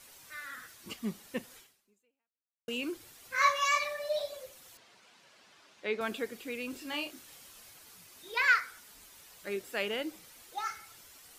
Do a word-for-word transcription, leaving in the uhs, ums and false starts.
You say Halloween? Happy Halloween! Are you going trick-or-treating tonight? Yeah. Are you excited? Yeah.